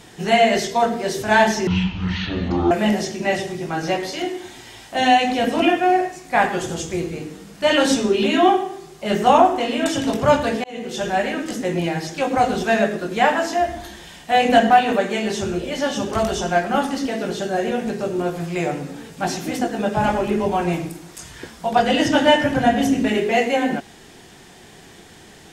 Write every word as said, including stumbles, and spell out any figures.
ιδέες, σκόρπιες φράσεις, γραμμένες σκηνές που είχε μαζέψει ε, και δούλευε κάτω στο σπίτι. Τέλος Ιουλίου, εδώ τελείωσε το πρώτο χέρι του σεναρίου της ταινίας. Και ο πρώτος βέβαια που το διάβασε ε, ήταν πάλι ο Βαγγέλης ο Λουκίζας, ο πρώτος αναγνώστης και των σεναρίων και των βιβλίων. Μας υφίσταται με πάρα πολύ υπομονή. Ο Παντελής μετά έπρεπε να μπει στην περιπέτεια.